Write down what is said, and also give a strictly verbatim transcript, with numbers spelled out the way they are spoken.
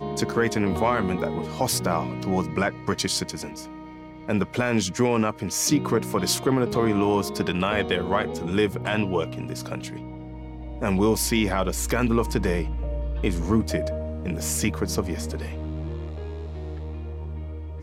to create an environment that was hostile towards black British citizens, and the plans drawn up in secret for discriminatory laws to deny their right to live and work in this country. And we'll see how the scandal of today is rooted in the secrets of yesterday.